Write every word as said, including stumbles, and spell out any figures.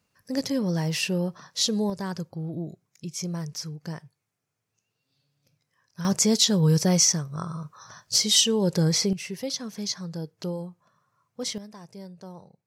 那个对我来说是莫大的鼓舞以及满足感。然后接着我又在想啊，其实我的兴趣非常非常的多，我喜欢打电动，